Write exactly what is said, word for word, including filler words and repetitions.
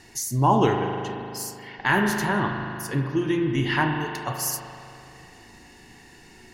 Smaller villages and towns, including the hamlet of